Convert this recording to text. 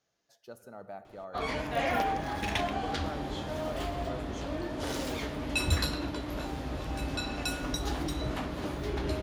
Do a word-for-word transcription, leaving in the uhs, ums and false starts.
just in our backyard.